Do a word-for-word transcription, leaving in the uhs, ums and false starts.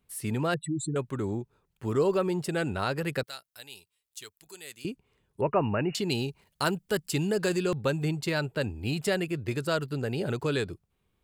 Cinema చూసినప్పుడు పురోగమించిన నాగరికత అని చెప్పుకునేది ఒక మనిషిని అంత చిన్న గదిలో బంధించే అంత నీచానికి దిగజారుతుందని అనుకోలేదు.